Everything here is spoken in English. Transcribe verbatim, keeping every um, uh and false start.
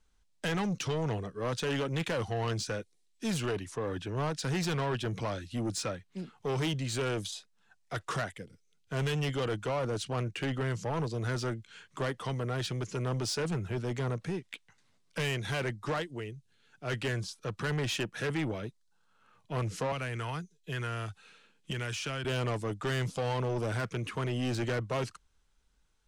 And I'm torn on it, right? So you got Nicho Hynes that is ready for Origin, right? So he's an Origin player, you would say, mm. or he deserves a crack at it. And then you got a guy that's won two grand finals and has a great combination with the number seven, who they're going to pick, and had a great win against a premiership heavyweight on Friday night in a, you know, showdown of a grand final that happened twenty years ago. Both